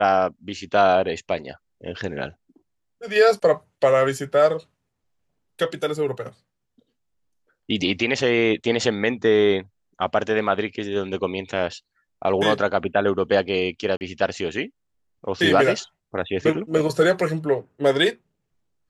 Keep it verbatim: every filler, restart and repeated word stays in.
para visitar España en general? Días para, para visitar capitales europeas. ¿Y, y tienes, eh, tienes en mente, aparte de Madrid, que es de donde comienzas, alguna Sí, otra capital europea que quieras visitar sí o sí? ¿O sí, mira, ciudades, por así me, decirlo? me gustaría, por ejemplo, Madrid,